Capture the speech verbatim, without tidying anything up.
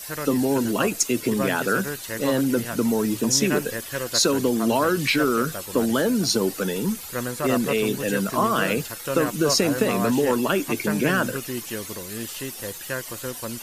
the more light it can gather, and the, the more you can see with it. So the larger the lens opening in, a, in an eye, the, the same thing, the more light it can gather.